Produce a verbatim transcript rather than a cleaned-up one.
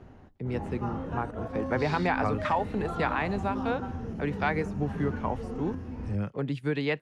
im jetzigen Marktumfeld. Weil wir haben ja, also kaufen ist ja eine Sache, aber die Frage ist, wofür kaufst du? Ja. Und ich würde jetzt